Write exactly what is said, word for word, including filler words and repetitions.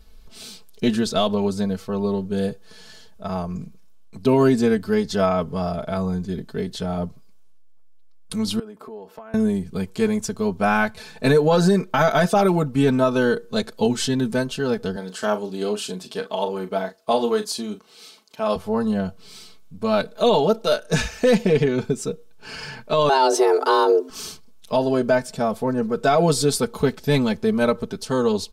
Idris Elba was in it for a little bit. Um, Dory did a great job. Uh, Ellen did a great job. It was really cool. Finally, like getting to go back, and it wasn't. I, I thought it would be another like ocean adventure. Like they're gonna travel the ocean to get all the way back, all the way to California. But oh, what the? Hey, what's up? Oh, that was him. Um, all the way back to California. But that was just a quick thing. Like they met up with the turtles,